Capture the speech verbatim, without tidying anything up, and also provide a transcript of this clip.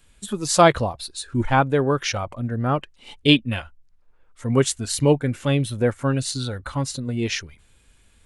with the Cyclopses, who have their workshop under Mount Etna, from which the smoke and flames of their furnaces are constantly issuing.